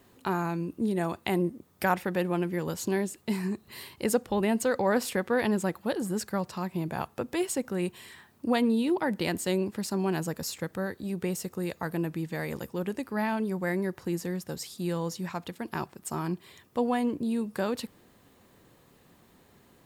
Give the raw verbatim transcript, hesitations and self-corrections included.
um, you know, and God forbid one of your listeners is a pole dancer or a stripper and is like, what is this girl talking about? But basically, when you are dancing for someone as like a stripper, you basically are going to be very like low to the ground. You're wearing your pleasers, those heels, you have different outfits on. But when you go to